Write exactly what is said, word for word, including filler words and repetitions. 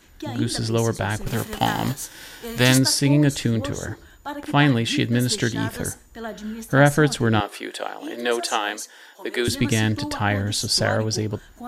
Goose's lower back with her palm, then singing a tune to her. Finally, she administered ether. Her efforts were not futile. In no time, the goose began to tire, so Sarah was able